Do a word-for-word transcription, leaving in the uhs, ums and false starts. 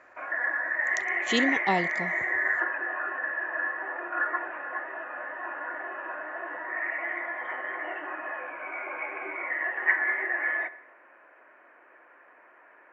фильм алька